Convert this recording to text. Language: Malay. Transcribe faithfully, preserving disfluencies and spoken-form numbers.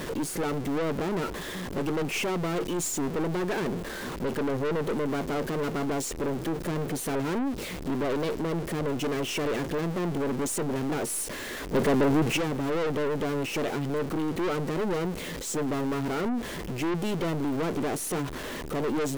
Islam dua beranak bagi mensyabas isu perlembagaan. Mereka mohon untuk membatalkan lapan belas peruntukan kesalahan di bawah enakmen Kanun Jenayah Syariah Kelantan dua ribu sembilan belas. Mereka berhujah bahawa undang-undang syariah negeri itu antaranya sumbang mahram, judi dan liwat tidak sah kerana ia